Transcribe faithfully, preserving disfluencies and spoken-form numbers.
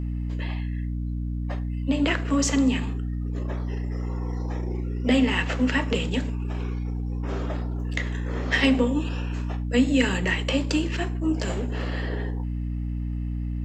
nên đắc vô sanh nhận. Đây là phương pháp đệ nhất. hai mươi bốn. Bấy giờ Đại Thế Chí Pháp Vương Tử